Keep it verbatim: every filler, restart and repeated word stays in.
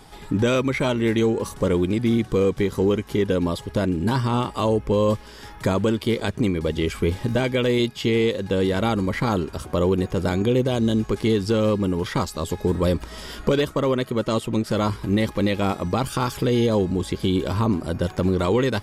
د مشال ریډیو خبرونه دي په پیښور کې د ماسخوتن نه او په کابل کې اتنیمه بجې شوې. دا غړې چې د یارانو مشال خبرونه ته ځانګړې ده. نن پکې ز منور شاست تاسو کور وایم. په دې خبرونه کې به تاسو موږ سره نیغ په نیغه برخه اخلي او موسیقي هم درته موږ راوړې ده.